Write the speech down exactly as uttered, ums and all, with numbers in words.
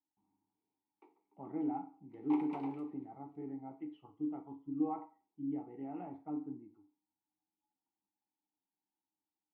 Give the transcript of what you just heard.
Horrela, geruzetan edozein arrazoirengatik sortutako zuloak ia berehala estaltzen ditu.